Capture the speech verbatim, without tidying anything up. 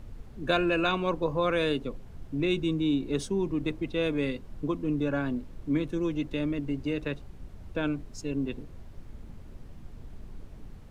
galle laamorgo hoorejo leydi ndi e suudu députéɓe goɗɗodirani métre uji temedde jeetati tan serndirde.